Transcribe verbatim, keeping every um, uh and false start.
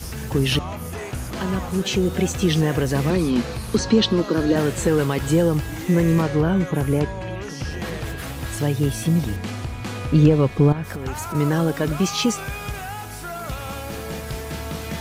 Она получила престижное образование, успешно управляла целым отделом, но не могла управлять своей семьи. Ева плакала и вспоминала, как бесчисленные